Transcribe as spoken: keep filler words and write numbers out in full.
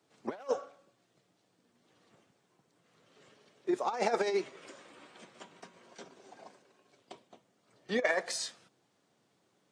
Well, if I have a here x